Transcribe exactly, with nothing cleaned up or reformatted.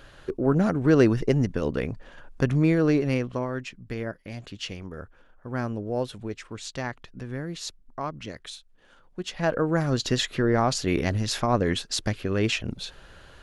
were not really within the building, but merely in a large, bare antechamber, around the walls of which were stacked the very objects which had aroused his curiosity and his father's speculations.